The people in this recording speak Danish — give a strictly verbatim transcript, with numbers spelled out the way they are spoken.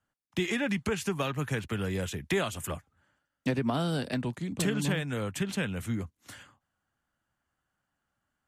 Det er et af de bedste valgplakatspillere, jeg har set. Det er altså flot. Ja, det er meget androgyn på tiltagende, tiltagende fyr.